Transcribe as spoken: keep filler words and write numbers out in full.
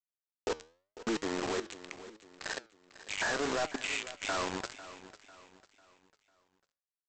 I haven't wrapped it down.